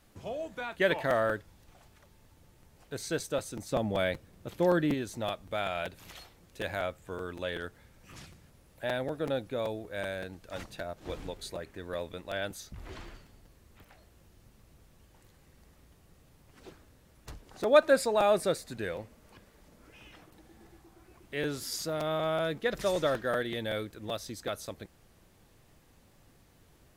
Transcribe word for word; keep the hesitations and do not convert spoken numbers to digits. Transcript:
Hold that Get thought. a card. Assist us in some way. Authority is not bad to have for later. And we're going to go and untap what looks like the relevant lands. So what this allows us to do is uh, get a Felidar Guardian out unless he's got something.